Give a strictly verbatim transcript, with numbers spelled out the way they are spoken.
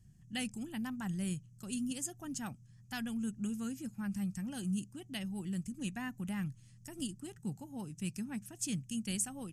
Đây cũng là năm bản lề có ý nghĩa rất quan trọng, tạo động lực đối với việc hoàn thành thắng lợi nghị quyết Đại hội lần thứ mười ba của Đảng, các nghị quyết của Quốc hội về kế hoạch phát triển kinh tế xã hội